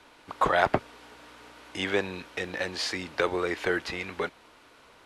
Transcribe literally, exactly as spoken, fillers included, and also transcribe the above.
crap, even in N C double A thirteen, but